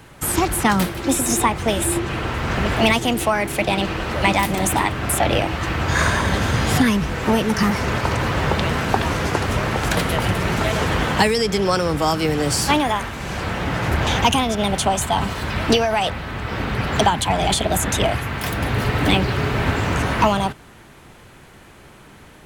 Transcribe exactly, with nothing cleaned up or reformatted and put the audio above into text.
Said so. Missus Desai, please. I mean, I came forward for Danny. My dad knows that. So do you. Fine. I'll wait in the car. I really didn't want to involve you in this. I know that. I kind of didn't have a choice, though. You were right about Charlie. I should have listened to you. And I, I want to